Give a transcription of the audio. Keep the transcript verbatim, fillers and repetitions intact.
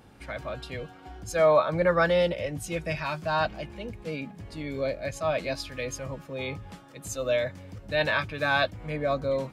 tripod too. So I'm gonna run in and see if they have that. I think they do. I, I saw it yesterday, so hopefully it's still there. Then after that, maybe I'll go